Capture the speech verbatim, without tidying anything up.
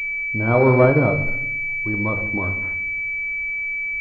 Now or right out, we must march.